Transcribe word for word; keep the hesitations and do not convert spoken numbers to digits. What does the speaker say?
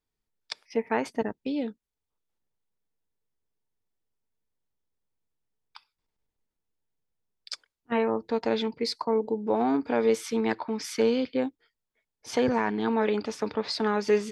Você faz terapia? Aí eu tô atrás de um psicólogo bom pra ver se me aconselha. Sei lá, né? Uma orientação profissional às vezes